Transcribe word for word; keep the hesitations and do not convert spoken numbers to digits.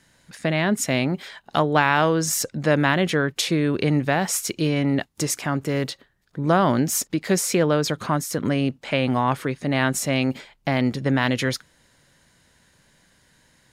financing allows the manager to invest in discounted loans because C L Os are constantly paying off, refinancing, and the managers